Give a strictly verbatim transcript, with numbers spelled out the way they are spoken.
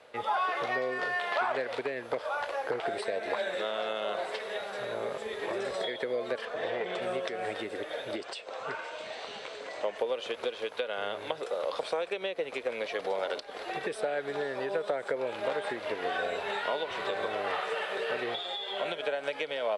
Kimler birden bak körkü müsaadler. Evde bollar. Ne görüyor geç. Kampalar şeyler şeyler ha. Mas kapsayga mekanik kimne şey bu herhalde. Bir sahibine ne de takabım var sürekli böyle. Allah şükür. Hadi. Onu bitirenler gemeye var.